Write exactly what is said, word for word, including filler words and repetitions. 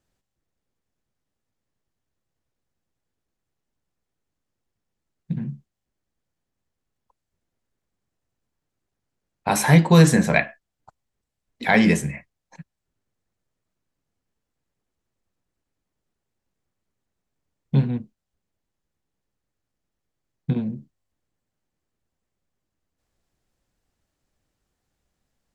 うん。あ、最高ですね、それ。いや、いいですね。うんうん。うん。